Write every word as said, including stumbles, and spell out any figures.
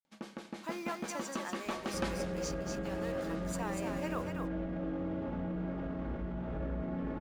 활력 찾은 아내의 모습을 이십 년을 감사의 회로